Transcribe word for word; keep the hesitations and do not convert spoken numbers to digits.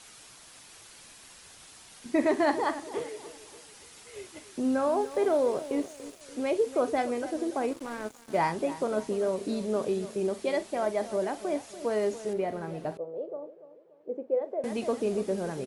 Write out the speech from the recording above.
No, pero es México, o sea, al menos es un país más grande y conocido. Y no, y si no quieres que vaya sola, pues puedes enviar una amiga conmigo. Ni siquiera te digo que invites a una amiga.